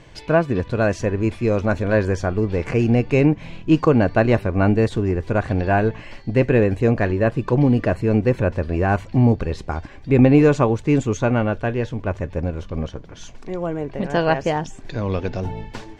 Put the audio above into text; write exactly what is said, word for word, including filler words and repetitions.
directora de Servicios Nacionales de Salud de Heineken, y con Natalia Fernández, subdirectora general de Prevención, Calidad y Comunicación de Fraternidad Muprespa. Bienvenidos, Agustín, Susana, Natalia, es un placer teneros con nosotros. Igualmente. Muchas gracias. gracias. Hola, ¿qué tal?